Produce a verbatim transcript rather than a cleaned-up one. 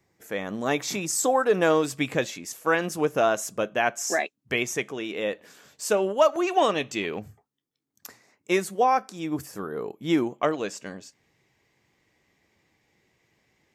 fan. Like, she sort of knows because she's friends with us, but that's right. basically it. So what we want to do is walk you through, you, our listeners,